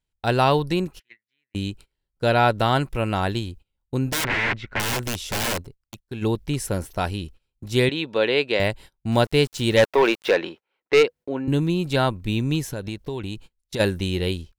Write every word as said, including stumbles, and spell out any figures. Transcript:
अलाउद्दीन खिलजी दी कराधान प्रणाली उं'दे रोजगार दी शायद इकलौती संस्था ही जेह्‌ड़ी बड़े गै मते चिरै धोड़ी चली ते उन्नमीं जां बीह्मीं सदी धोड़ी चलदी रेही।